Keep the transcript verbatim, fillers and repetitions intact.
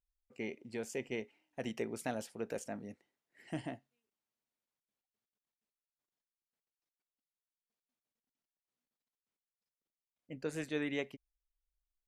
Que yo sé que a ti te gustan las frutas también. Entonces yo diría que